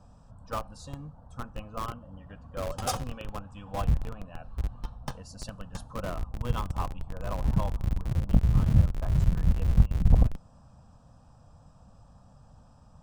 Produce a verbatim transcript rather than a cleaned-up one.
drop this in, turn things on, and you're good to go. Another thing you may want to do while you're doing that is to simply just put a lid on top of here. That'll help with any kind of bacteria getting into it.